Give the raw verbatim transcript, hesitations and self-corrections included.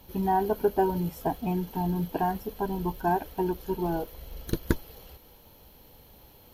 Al final, la protagonista entra en un trance para invocar al observador.